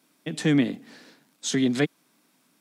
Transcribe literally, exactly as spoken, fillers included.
it to me. So you invite